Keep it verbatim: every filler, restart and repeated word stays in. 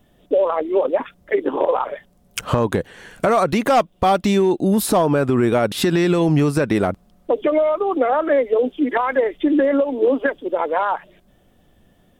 ပေါ်လာရောဗျာအဲ့တော့ပါပဲဟုတ်ကဲ့အဲ့တော့အဓိကပါတီကိုဦးဆောင်မဲ့သူတွေကရှစ်လေးလုံးမျိုးဆက်တွေလားကျွန်တော်တို့နားလေယုံကြည်ထားတဲ့ရှစ်လေးလုံးမျိုးဆက်ဆိုတာက